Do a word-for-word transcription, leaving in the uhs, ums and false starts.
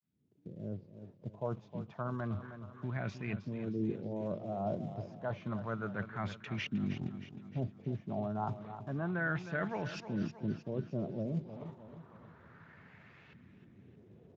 If the courts determine who has the authority or uh, discussion of whether they're constitutional, constitutional or not. And then there are several states, unfortunately,